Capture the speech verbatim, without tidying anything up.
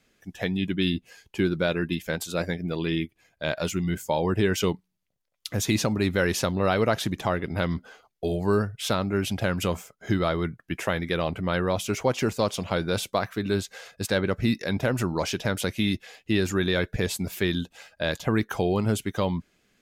continue to be two of the better defenses, I think, in the league uh, as we move forward here. So is he somebody very similar? I would actually be targeting him over Sanders in terms of who I would be trying to get onto my rosters. What's your thoughts on how this backfield is is divvied up? He, in terms of rush attempts, like he he is really outpacing the field. Uh, Tariq Cohen has become